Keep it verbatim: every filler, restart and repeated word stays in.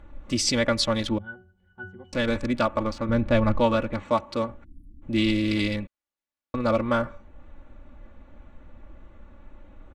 tantissime canzoni sue, anzi forse la mia preferita paradossalmente è una cover che ha fatto di Non per me.